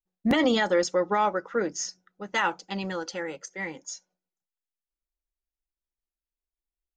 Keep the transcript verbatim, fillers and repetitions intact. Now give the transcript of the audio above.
Many others were raw recruits without any military experience.